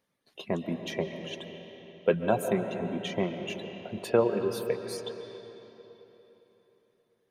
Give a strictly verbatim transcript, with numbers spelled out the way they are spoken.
can be changed, but nothing can be changed until it is fixed.